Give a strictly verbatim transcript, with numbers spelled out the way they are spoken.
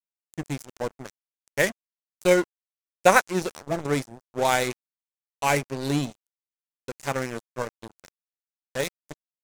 two pieces of logic. Okay? So that is one of the reasons why I believe that Katarina is correct. Okay?